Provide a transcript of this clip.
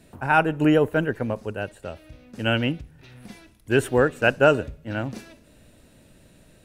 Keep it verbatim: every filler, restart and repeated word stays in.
How did Leo Fender come up with that stuff? You know what I mean? This works, that doesn't, you know?